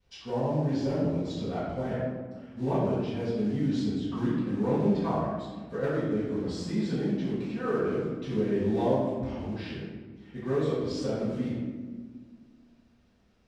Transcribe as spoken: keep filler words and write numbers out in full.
Strong resemblance to that plan. Lovage has been used since Greek and Roman times for everything from a seasoning to a curative to a love potion. It grows up to seven feet.